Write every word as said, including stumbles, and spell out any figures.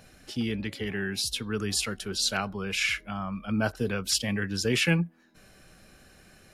key indicators to really start to establish um, a method of standardization